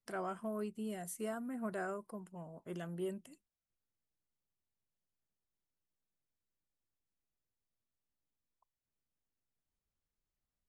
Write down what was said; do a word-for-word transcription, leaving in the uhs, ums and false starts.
trabajo hoy día, ¿sí ha mejorado como el ambiente?